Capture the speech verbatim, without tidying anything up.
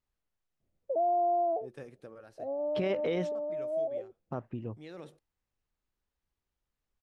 Esta, esta me la sé. ¿Qué es Papilofobia. papilo? Miedo a los...